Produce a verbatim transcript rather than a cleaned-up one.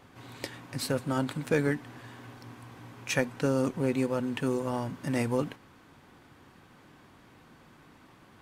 Instead of non-configured, check the radio button to um, enabled.